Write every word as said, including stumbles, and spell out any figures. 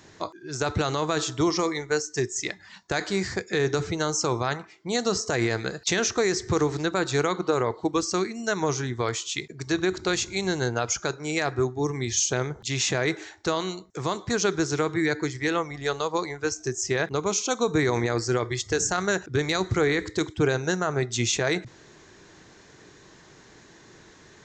zaplanować dużą inwestycję. Takich dofinansowań nie dostajemy. Ciężko jest porównywać rok do roku, bo są inne możliwości. Gdyby ktoś inny, na przykład nie ja, był burmistrzem dzisiaj, to on wątpię, żeby zrobił jakąś wielomilionową inwestycję, no bo z czego by ją miał zrobić? Te same by miał projekty, które my mamy dzisiaj.